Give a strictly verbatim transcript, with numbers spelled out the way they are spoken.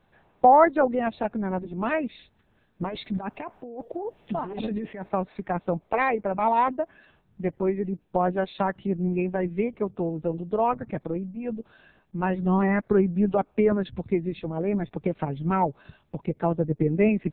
Pode alguém achar que não é nada demais, mas que daqui a pouco claro. deixa de ser a falsificação para ir para balada, depois ele pode achar que ninguém vai ver que eu estou usando droga, que é proibido, mas não é proibido apenas porque existe uma lei, mas porque faz mal, porque causa dependência.